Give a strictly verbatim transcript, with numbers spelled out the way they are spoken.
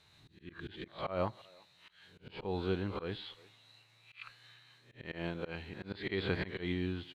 you can see file, which holds it in place. And uh, in this case, I think I used